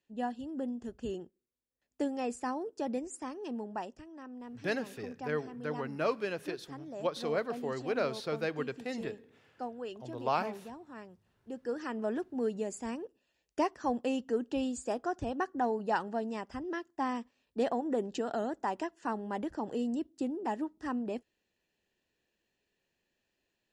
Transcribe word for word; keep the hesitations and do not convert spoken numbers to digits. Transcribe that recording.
do hiến binh thực hiện. Từ ngày sáu cho đến sáng ngày bảy tháng năm năm hai nghìn không trăm hai mươi lăm, there were no benefits whatsoever for a widow, so they were dependent cầu nguyện cho việc bầu giáo hoàng được cử hành vào lúc mười giờ sáng. Các hồng y cử tri sẽ có thể bắt đầu dọn vào nhà Thánh Marta để ổn định chỗ ở tại các phòng mà Đức Hồng Y Nhiếp Chính đã rút thăm để